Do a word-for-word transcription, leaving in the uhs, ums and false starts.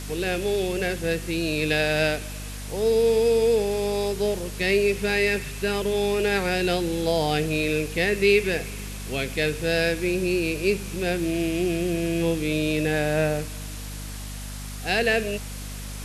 يظلمون فتيلا انظر كيف يفترون على الله الكذب وكفى به إثما مبينا. ألم